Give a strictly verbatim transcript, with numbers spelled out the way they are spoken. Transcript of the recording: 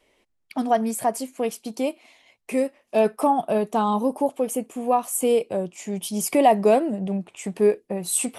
en droit administratif pour expliquer que euh, quand euh, tu as un recours pour excès de pouvoir, c'est euh, tu utilises que la gomme, donc tu peux euh, supprimer